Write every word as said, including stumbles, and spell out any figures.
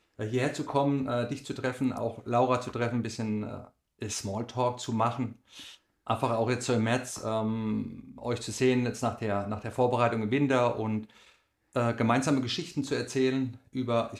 äh, hierher zu kommen, äh, dich zu treffen, auch Laura zu treffen, ein bisschen äh, Smalltalk zu machen. Einfach auch jetzt so im März ähm, euch zu sehen, jetzt nach der, nach der Vorbereitung im Winter und äh, gemeinsame Geschichten zu erzählen über,